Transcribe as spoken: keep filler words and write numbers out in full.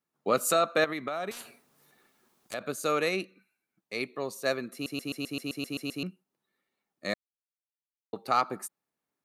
What's up, everybody? Episode eight, April seventeenth, and topics